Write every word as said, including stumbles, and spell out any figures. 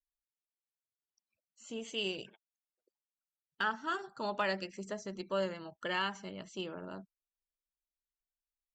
Sí, sí, ajá, como para que exista ese tipo de democracia y así, ¿verdad?